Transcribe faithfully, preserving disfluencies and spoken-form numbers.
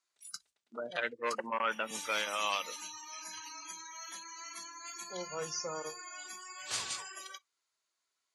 Headshot मार ढंग का यार। ओ भाई साहब